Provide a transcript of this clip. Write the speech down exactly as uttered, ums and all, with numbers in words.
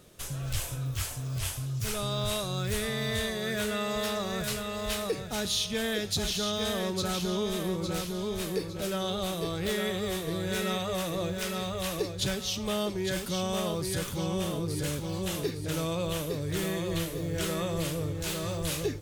الهی الهی عشق چشام ربون الهی الهی چشمام یک کاسه خونه الهی